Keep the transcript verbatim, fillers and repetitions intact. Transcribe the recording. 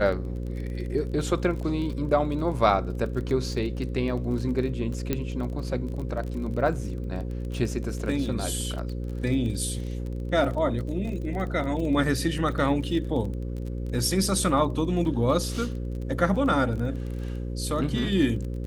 eu, eu sou tranquilo em, em dar uma inovada, até porque eu sei que tem alguns ingredientes que a gente não consegue encontrar aqui no Brasil, né? De receitas tradicionais, no caso. Tem isso. Cara, olha, um, um macarrão, uma receita de macarrão que, pô, é sensacional, todo mundo gosta, é carbonara, né? Só que,